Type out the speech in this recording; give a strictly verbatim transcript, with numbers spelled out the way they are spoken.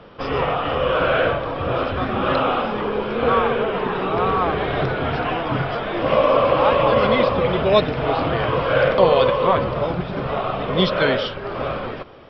Nema ništa, ni vode. Ovo vode. Ništa više.